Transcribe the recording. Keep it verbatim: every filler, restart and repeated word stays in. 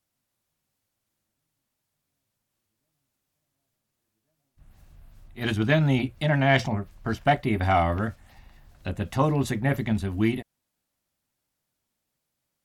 It is within the international perspective, however, that the total significance of wheat